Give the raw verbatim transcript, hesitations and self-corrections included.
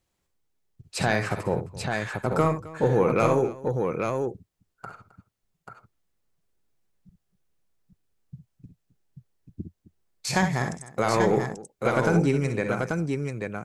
ใช่ครับผมใช่ครับแล้วก็ผมโอ้โหแล้วก็แล้วโอ้โหแล้วใช่ฮะเราใช่ฮะเราเราก็ต้องยิ้มอย่างเดียวเนาะเราก็ต้องยิ้มอย่างเดียวเนาะ